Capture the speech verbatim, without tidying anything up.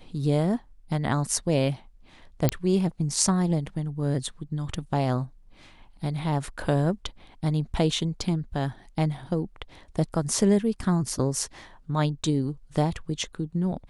here and elsewhere, that we have been silent when words would not avail, and have curbed an impatient temper, and hoped that conciliatory counsels might do that which could not.